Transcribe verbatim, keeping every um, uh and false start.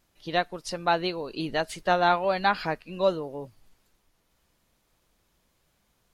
Irakurtzen badigu idatzita dagoena jakingo dugu.